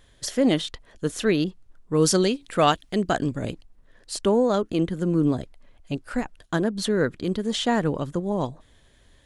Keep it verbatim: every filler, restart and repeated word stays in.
Was finished, the three, Rosalie, Trot, and Button-Bright, stole out into the moonlight and crept unobserved into the shadow of the wall.